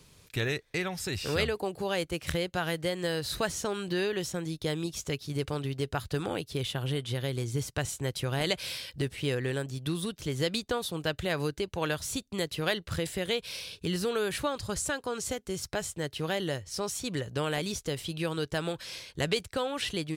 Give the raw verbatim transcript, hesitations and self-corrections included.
qu'elle est élancée. Oui, le concours a été créé par Eden soixante-deux, le syndicat mixte qui dépend du département et qui est chargé de gérer les espaces naturels. Depuis le lundi douze août, les habitants sont appelés à voter pour leur site naturel préféré. Ils ont le choix entre cinquante-sept espaces naturels sensibles. Dans la liste figurent notamment la baie de Canche, les dunes